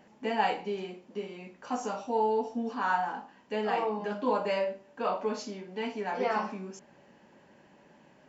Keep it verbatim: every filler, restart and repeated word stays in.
then like they they cause a whole hoo-ha lah then like the two of them go approach him then he like very confused